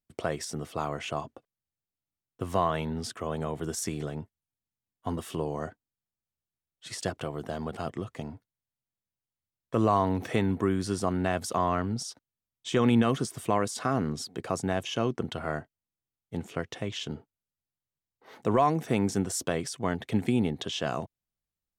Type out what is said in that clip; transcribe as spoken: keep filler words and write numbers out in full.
place in the flower shop. The vines growing over the ceiling, on the floor. She stepped over them without looking. The long, thin bruises on Nev's arms. She only noticed the florist's hands because Nev showed them to her, in flirtation. The wrong things in the space weren't convenient to Shell.